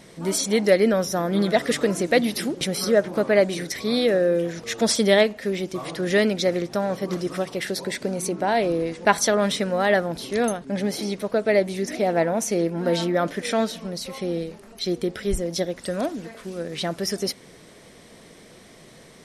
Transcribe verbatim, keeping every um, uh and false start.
décidé d'aller dans un univers que je connaissais pas du tout. Je me suis dit bah, pourquoi pas la bijouterie. Euh, je considérais que j'étais plutôt jeune et que j'avais le temps en fait de découvrir quelque chose que je connaissais pas et partir loin de chez moi à l'aventure. Donc je me suis dit pourquoi pas la bijouterie à Valence et bon bah j'ai eu un peu de chance. Je me suis fait, j'ai été prise directement. Du coup euh, j'ai un peu sauté.